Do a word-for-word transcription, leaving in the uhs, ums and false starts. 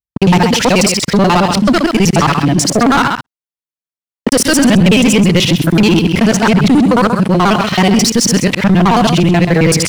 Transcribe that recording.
You might choose to allow to look at these documents or not. This is an amazing addition for me because I do work with a lot of highly specific criminology in various